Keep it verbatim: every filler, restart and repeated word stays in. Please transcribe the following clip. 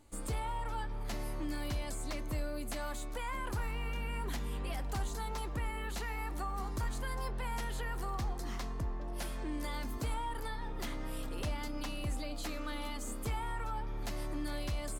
Стерва, но если ты уйдешь первым, я точно не переживу, точно не переживу. Наверное, я неизлечимая стерва, но если